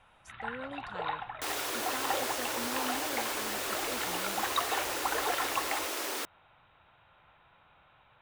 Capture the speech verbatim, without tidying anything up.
thoroughly tired. He found himself no nearer on the precision.